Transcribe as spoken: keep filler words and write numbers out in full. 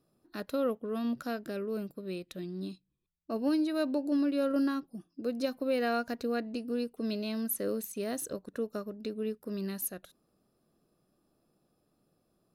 ate olwo ku lw'omukaaga lwo enkuba etonnye. Obungi bw'ebbugumuli olunaku bujja kubeera wakati wa diguli kumi n'emu Celsius okutuuka ku diguli kumi na ssatu.